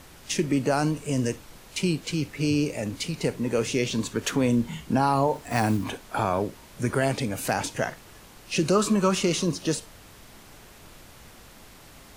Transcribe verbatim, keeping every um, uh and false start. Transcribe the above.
should be done in the T T P and T T I P negotiations between now and uh, the granting of fast track? Should those negotiations just